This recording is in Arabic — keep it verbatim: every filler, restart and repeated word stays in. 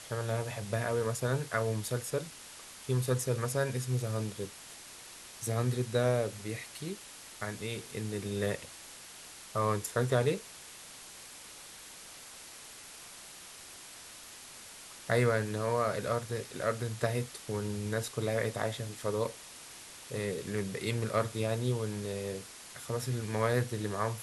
الافلام اللي انا بحبها قوي مثلا او مسلسل، في مسلسل مثلا اسمه ذا هاندرد. ذا هاندرد ده بيحكي عن ايه ان ال اه انت اتفرجت عليه؟ ايوه، ان هو الارض الارض انتهت والناس كلها بقت عايشه في الفضاء، آه، اللي متبقيين من الارض يعني، وان آه، خلاص الموارد اللي معاهم